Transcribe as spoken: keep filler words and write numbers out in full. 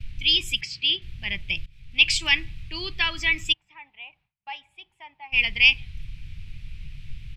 Three sixty ಬರುತ್ತೆ. Next one two thousand six hundred by six ಅಂತ ಹೇಳಿದ್ರೆ